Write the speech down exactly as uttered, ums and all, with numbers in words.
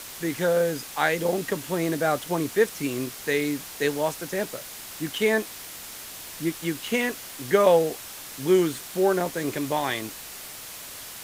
because I don't complain about twenty fifteen. They they lost to Tampa. You can't you you can't go lose four nothing combined